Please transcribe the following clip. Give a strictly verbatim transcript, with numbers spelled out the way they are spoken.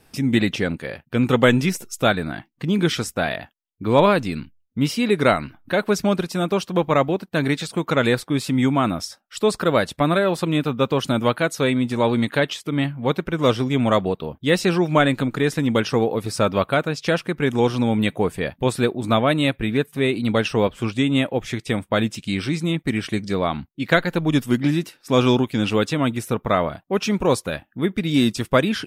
Тинбеличенко. Контрабандист Сталина. Книга шестая. Глава один. Месье Легран, как вы смотрите на то, чтобы поработать на греческую королевскую семью Манас? Что скрывать, понравился мне этот дотошный адвокат своими деловыми качествами, вот и предложил ему работу. Я сижу в маленьком кресле небольшого офиса адвоката с чашкой предложенного мне кофе. После узнавания, приветствия и небольшого обсуждения общих тем в политике и жизни перешли к делам. И как это будет выглядеть? Сложил руки на животе магистр права. Очень просто. Вы переедете в Париж